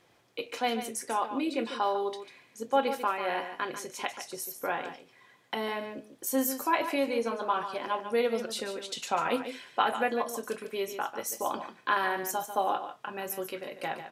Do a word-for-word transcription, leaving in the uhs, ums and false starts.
It claims it's got medium hold, it's a body fire, and it's a texture spray. Um, so there's quite a few of these on the market, and I really wasn't sure which to try, but I'd read lots of good reviews about this one, um, so I thought I may as well give it a go.